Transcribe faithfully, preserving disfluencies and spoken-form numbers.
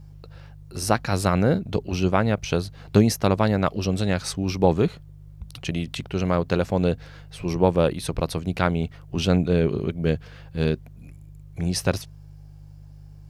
zakazany do używania przez, do instalowania na urządzeniach służbowych, czyli ci, którzy mają telefony służbowe i są pracownikami urzędu, jakby ministerstw